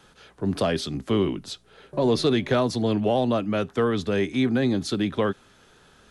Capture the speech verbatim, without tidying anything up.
From Tyson Foods. Well, the City Council in Walnut met Thursday evening, and City Clerk